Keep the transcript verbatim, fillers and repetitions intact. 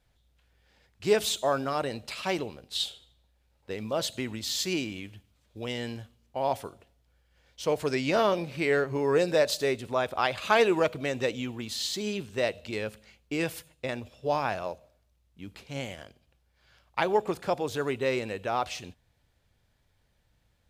Gifts are not entitlements. They must be received when offered. So for the young here who are in that stage of life, I highly recommend that you receive that gift if and while you can. I work with couples every day in adoption.